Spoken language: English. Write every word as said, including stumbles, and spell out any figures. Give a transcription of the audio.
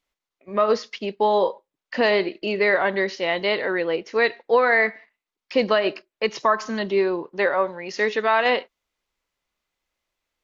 most people could either understand it or relate to it, or could like it sparks them to do their own research about it.